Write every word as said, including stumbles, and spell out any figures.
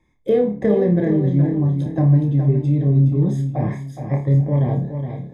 Eu tô lembrando de uma que também dividiram em duas partes a temporada.